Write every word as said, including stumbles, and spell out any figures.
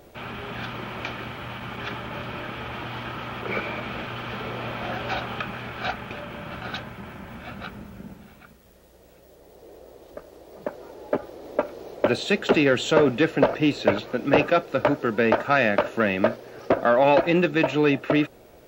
The sixty or so different pieces that make up the Hooper Bay kayak frame are all individually pre